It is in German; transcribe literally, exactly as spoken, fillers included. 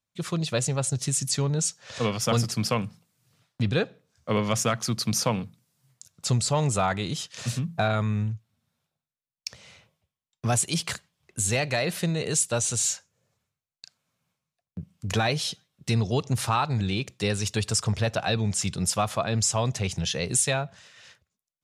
gefunden. Ich weiß nicht, was eine Tizition ist. Aber was sagst Und, du zum Song? Wie bitte? Aber was sagst du zum Song? Zum Song sage ich. Mhm. Ähm, was ich sehr geil finde, ist, dass es gleich den roten Faden legt, der sich durch das komplette Album zieht. Und zwar vor allem soundtechnisch. Er ist ja